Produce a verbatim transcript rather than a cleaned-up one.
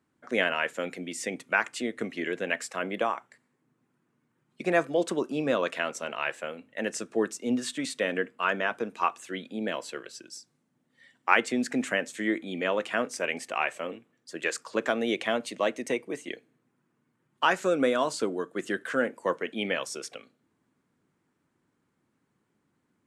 on iPhone can be synced back to your computer the next time you dock. You can have multiple email accounts on iPhone, and it supports industry-standard I M A P and POP three email services. iTunes can transfer your email account settings to iPhone, so just click on the account you'd like to take with you. iPhone may also work with your current corporate email system.